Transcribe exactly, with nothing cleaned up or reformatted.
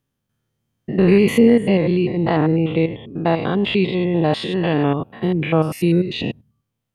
This is heavily narrated by untreated Lasciarano and Rossini.